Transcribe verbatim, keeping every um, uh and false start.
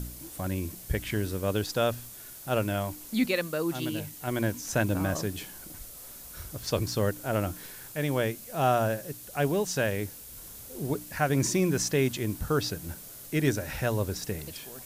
funny pictures of other stuff. I don't know. You get emoji. I'm gonna, I'm gonna send a oh. message of some sort. I don't know. Anyway, uh, I will say, w- having seen the stage in person, it is a hell of a stage.